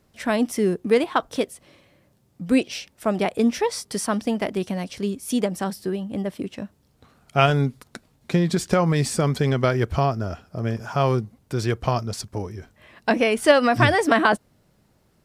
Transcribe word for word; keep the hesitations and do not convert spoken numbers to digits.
trying to really help kids bridge from their interest to something that they can actually see themselves doing in the future. And can you just tell me something about your partner? I mean, how does your partner support you? Okay, so my partner is my husband.